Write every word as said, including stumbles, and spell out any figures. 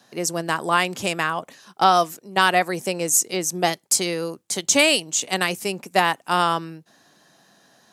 is when that line came out of not everything is is meant to to change. And I think that um,